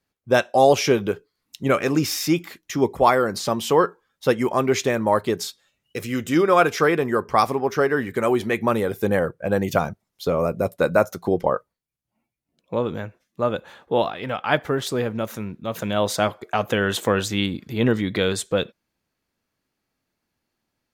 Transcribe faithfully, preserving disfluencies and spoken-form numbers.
that all should, you know, at least seek to acquire in some sort so that you understand markets. If you do know how to trade and you're a profitable trader, you can always make money out of thin air at any time. So that, that, that that's the cool part. Love it, man. Love it. Well, you know, I personally have nothing, nothing else out, out there as far as the, the interview goes, but